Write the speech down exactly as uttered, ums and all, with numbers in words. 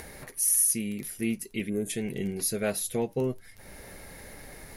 Sea Fleet Aviation in Sevastopol.